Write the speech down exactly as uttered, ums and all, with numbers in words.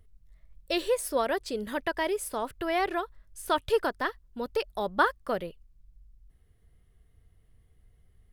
ଏହି ସ୍ୱର ଚିହ୍ନଟକାରୀ ସଫ୍ଟୱେୟାର୍‌ର ସଠିକତା ମୋତେ ଅବାକ୍ କରେ।